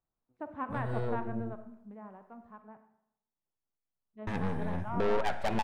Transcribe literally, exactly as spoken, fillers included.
สักพักเแหละสักพักกันออแบบไม่ได้แล้วต้องพักแล้วเดินอ่าอ่าอ่าไปหาก็ได้เนาะดูแบบจังหวะ